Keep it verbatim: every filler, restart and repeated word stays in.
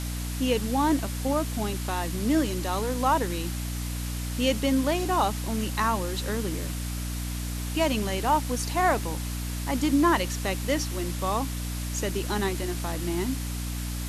He had won a four point five million dollar lottery. He had been laid off only hours earlier. Getting laid off was terrible. I did not expect this windfall, said the unidentified man.